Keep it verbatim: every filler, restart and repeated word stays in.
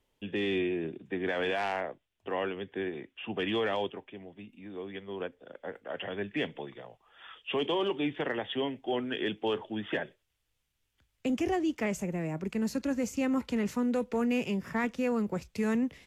de, de gravedad probablemente superior a otros que hemos ido viendo durante, a, a través del tiempo, digamos. Sobre todo lo que dice relación con el Poder Judicial. ¿En qué radica esa gravedad? Porque nosotros decíamos que en el fondo pone en jaque o en cuestión